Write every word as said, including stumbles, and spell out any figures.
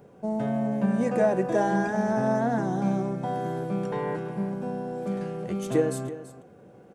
You got it down. It's just